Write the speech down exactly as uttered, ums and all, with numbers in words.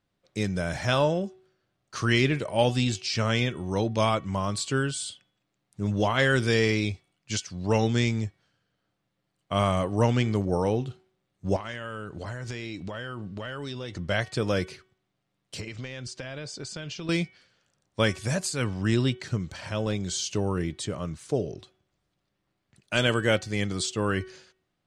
in the hell created all these giant robot monsters? And why are they just roaming, uh, roaming the world? Why are, why are they, why are, why are we like back to like caveman status essentially? Like, that's a really compelling story to unfold. I never got to the end of the story.